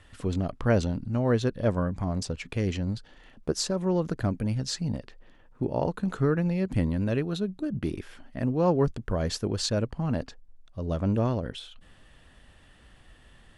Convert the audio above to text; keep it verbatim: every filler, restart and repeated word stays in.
was not present, nor is it ever upon such occasions, but several of the company had seen it, who all concurred in the opinion that it was a good beef, and well worth the price that was set upon it, eleven dollars.